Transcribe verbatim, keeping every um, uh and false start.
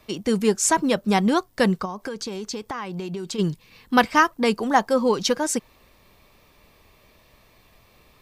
Từ việc sáp nhập nhà nước cần có cơ chế chế tài để điều chỉnh. Mặt khác, đây cũng là cơ hội cho các dịch